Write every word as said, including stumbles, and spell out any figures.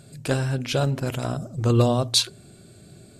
Gajendhra, the Lord